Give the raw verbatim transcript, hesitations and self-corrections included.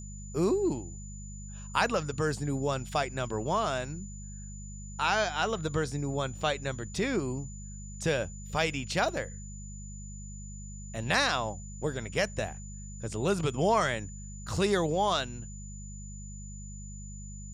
Ooh. I'd love the person who won fight number one. I, I love the person who won fight number two to fight each other. And now we're going to get that because Elizabeth Warren clear one